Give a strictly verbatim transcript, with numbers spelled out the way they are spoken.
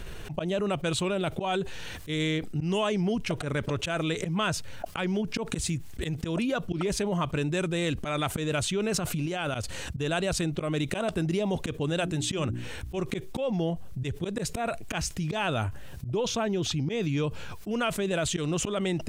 acompañar a una persona en la cual eh, no hay mucho que reprocharle. Es más, hay mucho que si en teoría pudiésemos aprender de él para las federaciones afiliadas del área centroamericana tendríamos que poner atención, porque cómo después de estar castigada dos años y medio, una federación no solamente